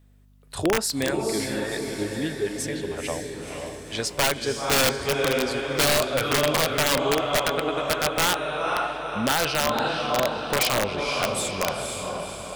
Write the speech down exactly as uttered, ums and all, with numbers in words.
Trois semaines que je mets de l'huile de ricin sur ma jambe. J'espère que vous êtes prêts pour le résultat. Roulement tambour. Ma jambe n'a pas changé. Absolument.